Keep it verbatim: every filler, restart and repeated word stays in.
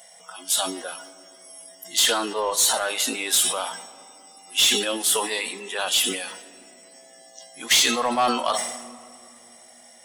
감사합니다. 이 시간도 살아계신 예수가 심령 속에 임재하시며 육신으로만 왔다